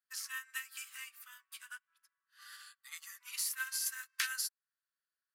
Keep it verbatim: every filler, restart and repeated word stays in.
زندگی حیفم کرد دیگه نیست دست دست